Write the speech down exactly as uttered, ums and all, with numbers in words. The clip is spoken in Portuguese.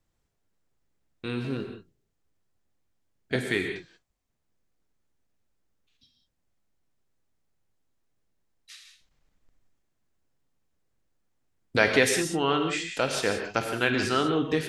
Uhum. Perfeito. Daqui a cinco anos, tá certo. Tá finalizando o